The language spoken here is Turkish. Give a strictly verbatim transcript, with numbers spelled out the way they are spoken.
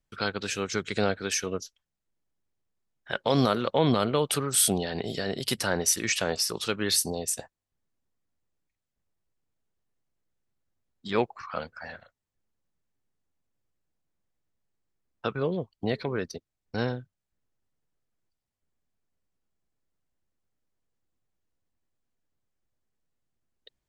Çok arkadaş olur, çok yakın arkadaş olur. Ha, onlarla onlarla oturursun yani. Yani iki tanesi, üç tanesi oturabilirsin neyse. Yok kanka ya. Tabii oğlum. Niye kabul edeyim? He.